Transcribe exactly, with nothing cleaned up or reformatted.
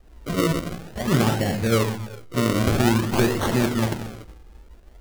That's not that girl.